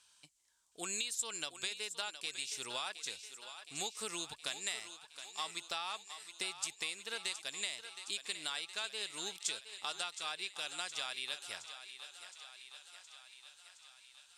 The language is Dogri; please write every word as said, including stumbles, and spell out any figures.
उन्नीस सौ नब्बे के दहाके की शुरुआत च मुख रूप कन्नै अमिताभ ते जितेंद्र दे कन्नै एक नायिका के रूप च अदाकारी करना जारी रखा।